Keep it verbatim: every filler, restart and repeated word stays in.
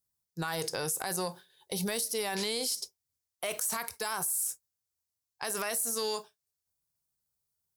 Neid ist. Also ich möchte ja nicht exakt das. Also weißt du, so